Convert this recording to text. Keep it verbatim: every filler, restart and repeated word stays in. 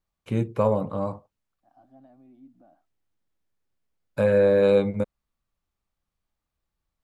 اكيد طبعا اه. اغاني امير عيد بقى.